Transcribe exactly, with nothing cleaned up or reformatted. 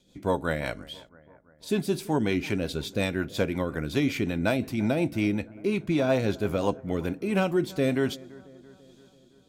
programs. Since its formation as a standard-setting organization in nineteen nineteen, A P I has developed more than eight hundred standards